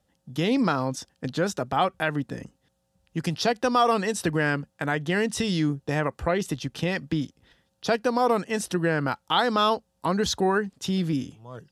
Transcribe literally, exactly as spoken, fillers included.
game mounts, and just about everything. You can check them out on Instagram, and I guarantee you they have a price that you can't beat. Check them out on Instagram at imount underscore TV.